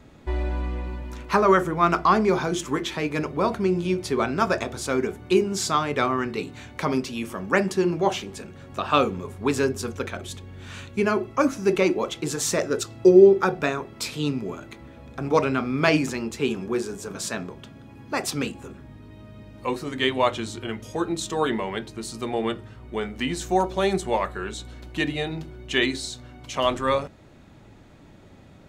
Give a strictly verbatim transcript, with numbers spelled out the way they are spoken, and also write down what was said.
Hello everyone, I'm your host Rich Hagan, welcoming you to another episode of Inside R and D, coming to you from Renton, Washington, the home of Wizards of the Coast. You know, Oath of the Gatewatch is a set that's all about teamwork, and what an amazing team Wizards have assembled. Let's meet them. Oath of the Gatewatch is an important story moment. This is the moment when these four planeswalkers, Gideon, Jace, Chandra,